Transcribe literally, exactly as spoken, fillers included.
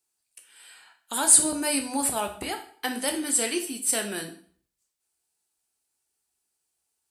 Ɣas wamma yemmut Ṛebbi, amdan mazal-it yettamen.